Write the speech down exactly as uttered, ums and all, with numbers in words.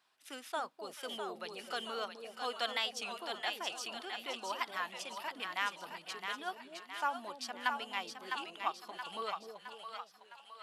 Xứ sở của sương mù và những cơn mưa, hồi tuần này chính phủ đã phải chính thức tuyên bố hạn hán trên khắp miền Nam và miền Trung đất nước sau một trăm năm mươi ngày với ít hoặc không có mưa.